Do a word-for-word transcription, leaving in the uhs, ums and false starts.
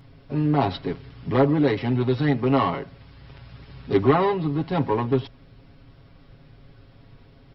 Mastiff, blood relation to the Saint Bernard. The grounds of the temple of the